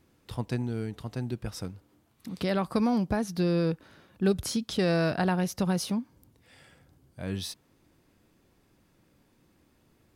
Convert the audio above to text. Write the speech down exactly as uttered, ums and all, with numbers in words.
trentaine, une trentaine de personnes. Ok, alors comment on passe de l'optique euh, à la restauration ? euh, je...